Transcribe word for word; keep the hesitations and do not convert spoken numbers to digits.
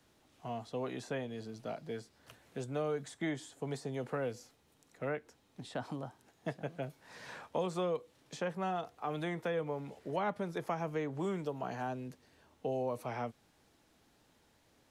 Ah, so what you're saying is, is that there's, there's no excuse for missing your prayers, correct? Inshallah. Inshallah. Also, Shaykhna, I'm doing tayammum. What happens if I have a wound on my hand or if I have